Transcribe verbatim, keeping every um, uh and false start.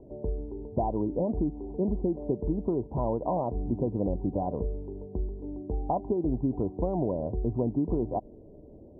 Battery empty indicates that Deeper is powered off because of an empty battery. Updating Deeper firmware is when Deeper is